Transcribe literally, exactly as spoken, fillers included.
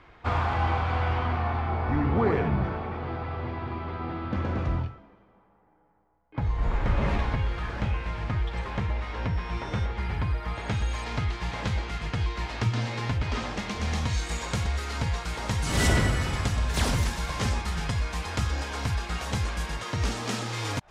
You win.